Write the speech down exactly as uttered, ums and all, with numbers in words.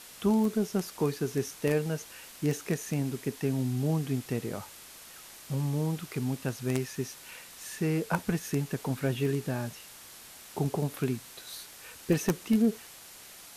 todas as coisas externas e esquecendo que tem um mundo interior. Um mundo que muitas vezes se apresenta com fragilidade, com conflitos, perceptível